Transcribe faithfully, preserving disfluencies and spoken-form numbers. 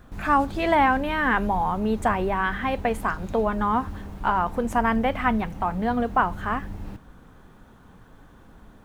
คราวที่แล้วเนี่ยหมอมีจ่ายยาให้ไปสามตัวเนาะคุณสรัญได้ทานอย่างต่อเนื่องหรือเปล่าคะ